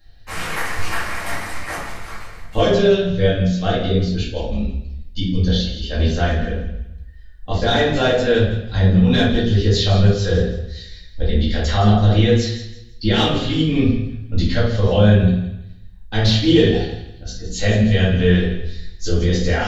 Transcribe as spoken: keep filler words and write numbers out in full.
Heute werden zwei Games besprochen, die unterschiedlicher nicht sein können. Auf der einen Seite ein unerbittliches Scharmützel, bei dem die Katana pariert, die Arme fliegen und die Köpfe rollen. Ein Spiel, das gezähmt werden will, so wie es der